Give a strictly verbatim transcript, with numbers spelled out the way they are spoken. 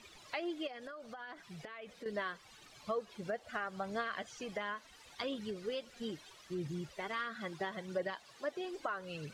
ꯑꯩꯒꯤ ꯑꯅꯧꯕ ꯗꯥꯏꯠꯇꯨꯅ ꯍꯧꯈꯤꯕ ꯊꯥ ꯃꯉꯥ ꯑꯁꯤꯗ ꯑꯩꯒꯤ ꯋꯦꯠꯀꯤ ꯀꯦꯖꯤ ꯇꯔꯥ ꯍꯟꯊꯍꯟꯕꯗ ꯃꯇꯦꯡ ꯄꯥꯡꯉꯤ꯫